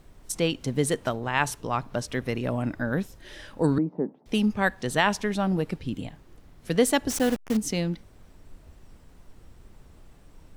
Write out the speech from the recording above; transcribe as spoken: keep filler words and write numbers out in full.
state to visit the last blockbuster video on Earth, or research theme park disasters on Wikipedia. For this episode of Consumed,